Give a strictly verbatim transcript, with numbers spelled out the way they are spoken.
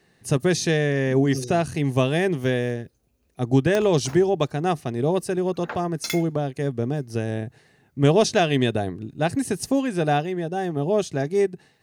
צפה שהוא יפתח עם ורן ואגודלו, שבירו בכנף. אני לא רוצה לראות עוד פעם את ספורי בהרכב, באמת, זה מראש להרים ידיים. להכניס את ספורי זה להרים ידיים מראש, להגיד,